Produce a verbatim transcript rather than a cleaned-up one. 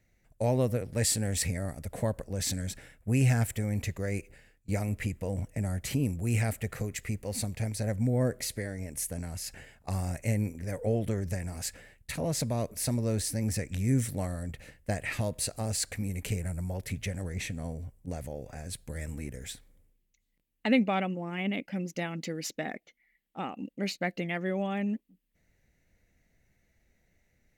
all of the listeners here, the corporate listeners, we have to integrate young people in our team. We have to coach people sometimes that have more experience than us, uh, and they're older than us. Tell us about some of those things that you've learned that helps us communicate on a multi-generational level as brand leaders. I think bottom line, it comes down to respect, um, respecting everyone.